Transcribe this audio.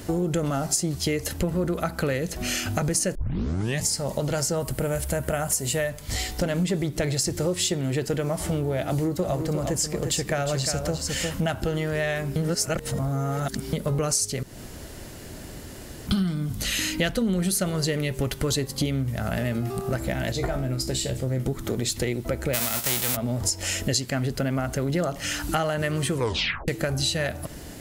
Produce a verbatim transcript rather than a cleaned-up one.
doma cítit pohodu a klid, aby se něco odrazilo teprve v té práci, že to nemůže být tak, že si toho všimnu, že to doma funguje a budu to automaticky očekávat, že se to naplňuje v oblasti. Já to můžu samozřejmě podpořit tím, já nevím, tak já neříkám, nenoste šéfovi buchtu, když jste ji upekli a máte ji doma moc. Neříkám, že to nemáte udělat, ale nemůžu čekat, že